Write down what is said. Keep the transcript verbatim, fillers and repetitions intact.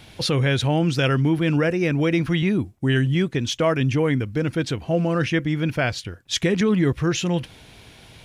Also has homes that are move-in ready and waiting for you, where you can start enjoying the benefits of homeownership even faster. Schedule your personal